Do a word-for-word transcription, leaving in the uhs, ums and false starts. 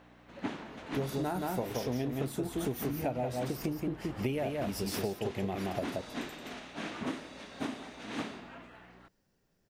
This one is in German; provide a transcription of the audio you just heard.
Durch Nachforschungen versucht Sophie herauszufinden, wer dieses Foto gemacht hat.